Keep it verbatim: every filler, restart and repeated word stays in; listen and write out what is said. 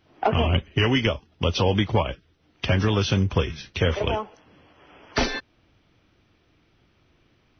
Okay. All right, here we go. Let's all be quiet. Kendra, listen, please, carefully.